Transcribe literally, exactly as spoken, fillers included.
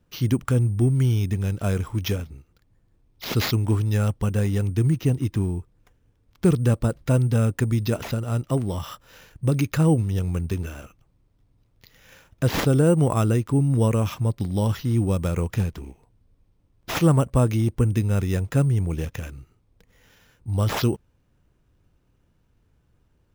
hidupkan bumi dengan air hujan. Sesungguhnya pada yang demikian itu, terdapat tanda kebijaksanaan Allah bagi kaum yang mendengar. Assalamualaikum warahmatullahi wabarakatuh. Selamat pagi pendengar yang kami muliakan. Masuk